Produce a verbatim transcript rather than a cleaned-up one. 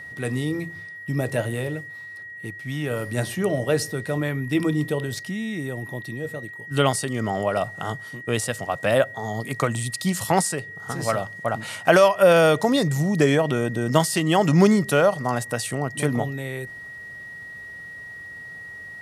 planning, du matériel. Et puis, euh, bien sûr, on reste quand même des moniteurs de ski et on continue à faire des cours. De l'enseignement, voilà. Hein. Mmh. E S F, on rappelle, en école du ski français. Hein, voilà, voilà. Mmh. Alors, euh, combien êtes-vous d'ailleurs de, de, d'enseignants, de moniteurs dans la station actuellement ? Donc on est